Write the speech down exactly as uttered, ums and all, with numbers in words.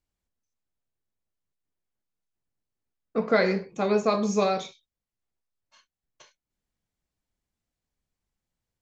Ok, estavas a abusar.